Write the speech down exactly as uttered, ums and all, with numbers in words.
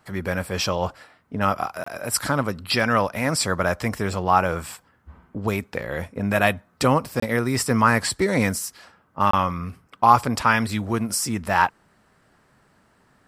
can be beneficial. You know, it's kind of a general answer, but I think there's a lot of weight there in that I don't think, or at least in my experience, um, oftentimes you wouldn't see that